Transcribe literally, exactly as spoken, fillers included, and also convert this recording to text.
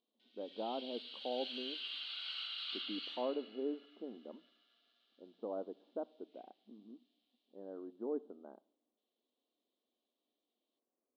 that God has called me to be part of His kingdom, and so I've accepted that, mm-hmm. and I rejoice in that.